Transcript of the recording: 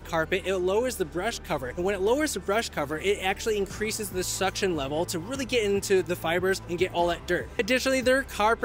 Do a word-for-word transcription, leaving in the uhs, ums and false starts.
carpet, it lowers the brush cover. And when it lowers the brush cover, it actually increases the suction level to really get into the fibers and get all that dirt. Additionally, their carpet